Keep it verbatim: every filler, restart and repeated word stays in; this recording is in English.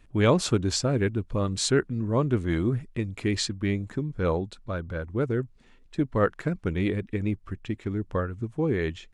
We also decided upon certain rendezvous in case of being compelled by bad weather to part company at any particular part of the voyage,